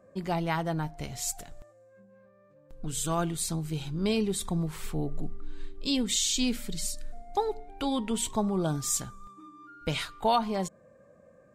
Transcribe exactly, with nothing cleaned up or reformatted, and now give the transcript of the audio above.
migalhada na testa. Os olhos são vermelhos como fogo e os chifres pontudos como lança. Percorre as